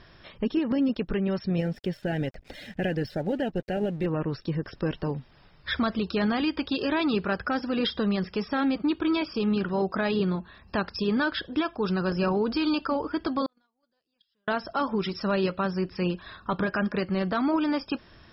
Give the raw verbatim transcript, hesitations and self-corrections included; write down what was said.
Якія вынікі прынёс Менскі саміт? Радыё Свабода апытала беларускіх экспертаў. Шматлікія аналітыкі і раней прадказвалі, што Менскі саміт не прынясе мір ва ўкраіну. Так ці інакш, для кожнага з яго ўдзельнікаў гэта была нагода яшчэ раз агучыць свае пазіцыі. А пра канкрэтныя дамоўленасці